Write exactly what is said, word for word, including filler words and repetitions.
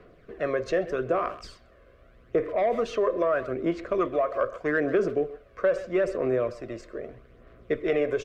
and magenta dots. If all the short lines on each color block are clear and visible, press yes on the L C D screen. If any of the